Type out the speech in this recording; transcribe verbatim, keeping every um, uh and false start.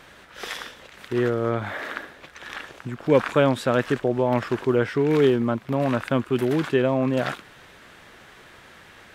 Et euh, du coup après on s'est arrêté pour boire un chocolat chaud et maintenant on a fait un peu de route et là on est à